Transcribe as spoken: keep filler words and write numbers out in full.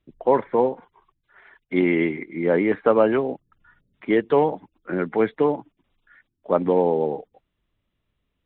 corzo, y, y ahí estaba yo, quieto, en el puesto, cuando